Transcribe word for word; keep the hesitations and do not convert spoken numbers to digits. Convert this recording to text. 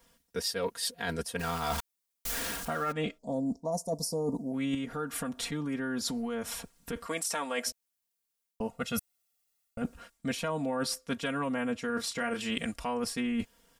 the Silks and the Tunaha. Hi, Rodney. On last episode, we heard from two leaders with the Queenstown Lakes, which is Michelle Morse, the General Manager of Strategy and Policy